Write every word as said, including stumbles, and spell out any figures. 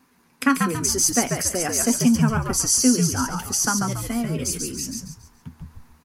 Catherine suspects they are setting her up as a suicide for some nefarious reason.